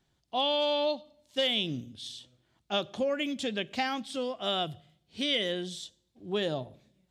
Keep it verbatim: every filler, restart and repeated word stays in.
all things according to the counsel of his will.